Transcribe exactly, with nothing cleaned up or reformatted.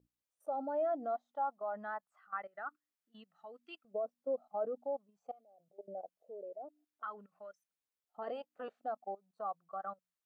समय नष्ट गर्न छाडेर यी भौतिक वस्तुहरूको विषयमा बोल्न छोडेर आउनुहोस्। हरे कृष्णको जप गरौँ।